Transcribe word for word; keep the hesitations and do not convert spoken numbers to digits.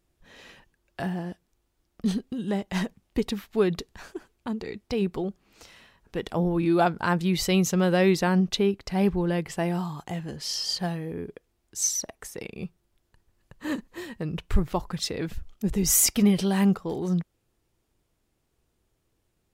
uh, le- a bit of wood under a table. But, oh, you have, have you seen some of those antique table legs? They are ever so sexy and provocative with those skinny little ankles.